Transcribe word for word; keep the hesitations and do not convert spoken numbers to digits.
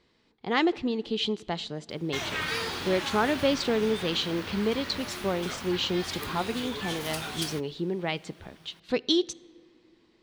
And I'm a communication specialist at Matrix. We're a Toronto-based organization committed to exploring solutions to poverty in Canada using a human rights approach. For each